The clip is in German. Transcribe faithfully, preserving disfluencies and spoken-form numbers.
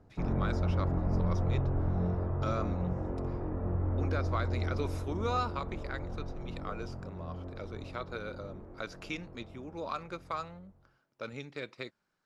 viele Meisterschaften und sowas mit. Ähm, und das weiß ich, also früher habe ich eigentlich so ziemlich alles gemacht. Also ich hatte ähm, als Kind mit Judo angefangen, dann hinterher